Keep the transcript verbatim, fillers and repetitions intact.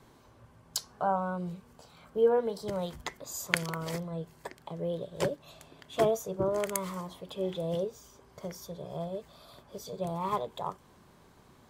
um, we were making like slime like every day. She had to sleep over at my house for two days because today, because today I had a doc